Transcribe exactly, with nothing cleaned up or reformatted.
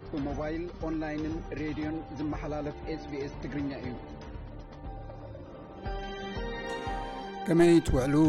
وموبايل أونلاين راديو زمحلالف إس بي إس تقرنيا إيو كما يتوعلو